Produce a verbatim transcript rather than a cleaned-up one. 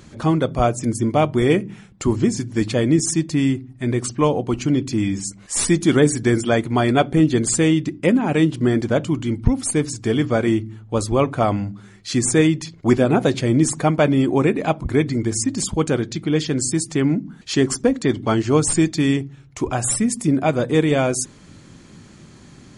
counterparts in Zimbabwe to visit the Chinese city and explore opportunities. City residents like Maina Pengen said an arrangement that would improve service delivery was welcome. She said with another Chinese company already upgrading the city's water reticulation system, she expected Guangzhou City to assist in other areas